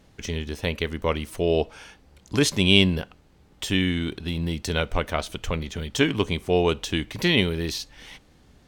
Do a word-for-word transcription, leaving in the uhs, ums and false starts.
Opportunity to thank everybody for listening in to the Need to Know podcast for twenty twenty-two. Looking forward to continuing with this